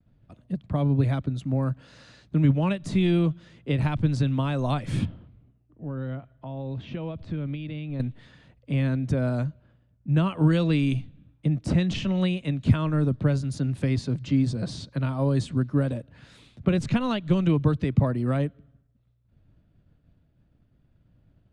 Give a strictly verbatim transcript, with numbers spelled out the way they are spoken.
It probably happens more than we want it to. It happens in my life, where I'll show up to a meeting and and uh, not really intentionally encounter the presence and face of Jesus, and I always regret it. But it's kind of like going to a birthday party, right?